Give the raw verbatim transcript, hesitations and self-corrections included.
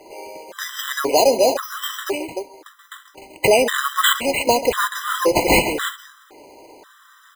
Waarom wel? Kleine smaken.